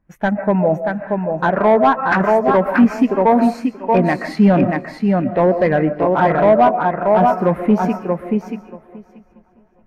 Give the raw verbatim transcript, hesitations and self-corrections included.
Están como, están como, arroba, astrofísico en acción, en acción, todo pegadito, todo arroba, arroba, astrofísico,